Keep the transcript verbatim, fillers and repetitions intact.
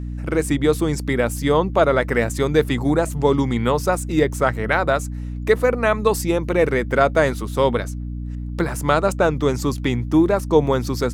recibió su inspiración para la creación de figuras voluminosas y exageradas que Fernando siempre retrata en sus obras, plasmadas tanto en sus pinturas como en sus